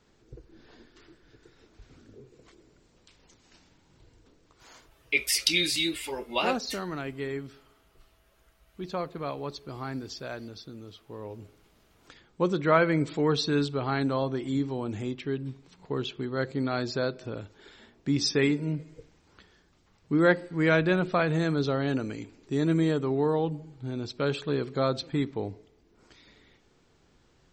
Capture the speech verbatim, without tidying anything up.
Excuse you for what? Last sermon I gave, we talked about what's behind the sadness in this world. What the driving force is behind all the evil and hatred. Of course, we recognize that to be Satan. We rec- we identified him as our enemy, the enemy of the world and especially of God's people.